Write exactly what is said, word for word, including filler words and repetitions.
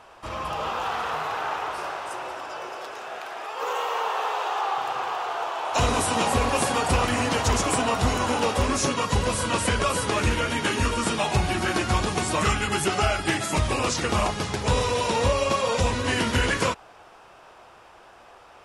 Almasına sormasına tarihine coşkusuna gururuna duruşuna kupasına sevdasına hilaline yıldızına on bir delikanlımızla gönlümüzü verdik futbol aşkına.